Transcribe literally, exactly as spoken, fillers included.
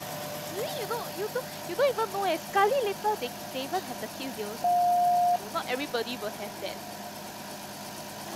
Really, you don't, you don't, you don't even know. Eh, Scully later they, they even have the kills. They also, not everybody will have that.